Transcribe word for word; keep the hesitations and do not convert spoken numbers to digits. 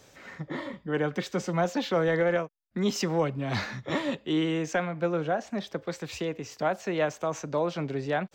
Говорил, ты что, с ума сошел? Я говорил, не сегодня. И самое было ужасное, что после всей этой ситуации я остался должен друзьям